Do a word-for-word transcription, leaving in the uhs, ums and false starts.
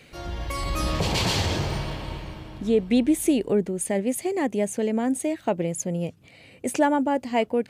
ये BBC Urdu service है। नादिया सुलेमान से खबरें सुनिए। इस्लामाबाद हाईकोर्ट